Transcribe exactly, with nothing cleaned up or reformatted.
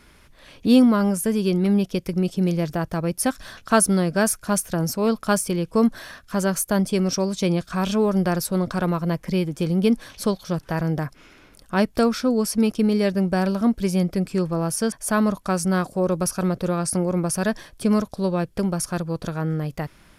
Ең маңызды деген мемлекеттік мекемелерді атап айтсақ, Қазмұнайгаз, Қазтрансойл, Қазтелеком, Қазақстан теміржолы және қаржы орындары соның қарамағына кіреді делінген сол құжаттарында. Айыптаушы осы мекемелердің барлығын президенттің күйеу баласы Самұрық-қазына қоры басқарма төрағасының орынбасары Тимур Құлыбаевтың басқарып отырғанын айтады.